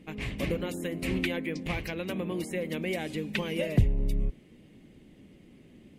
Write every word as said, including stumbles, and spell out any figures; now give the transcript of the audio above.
Odona sent you near dream park, Alana Mo say, Yamea Jim Quiet.